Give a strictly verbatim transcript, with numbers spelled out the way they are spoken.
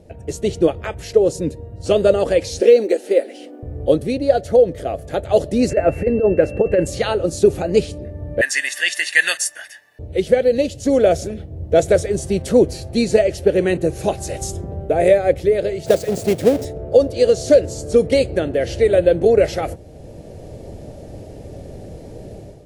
ist nicht nur abstoßend, sondern auch extrem gefährlich. Und wie die Atomkraft hat auch diese Erfindung das Potenzial, uns zu vernichten, wenn sie nicht richtig genutzt wird. Ich werde nicht zulassen, dass das Institut diese Experimente fortsetzt. Daher erkläre ich das Institut und ihre Synths zu Gegnern der stillenden Bruderschaft.